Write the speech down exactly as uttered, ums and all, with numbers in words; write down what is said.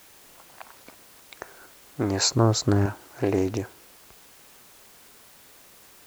несносная леди